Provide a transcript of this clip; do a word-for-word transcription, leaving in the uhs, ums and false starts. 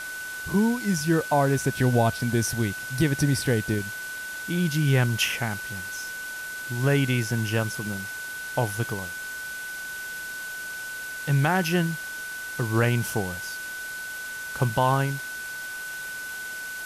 Who is your artist that you're watching this week? Give it to me straight, dude. E G M champions, ladies and gentlemen of the globe. Imagine a rainforest combined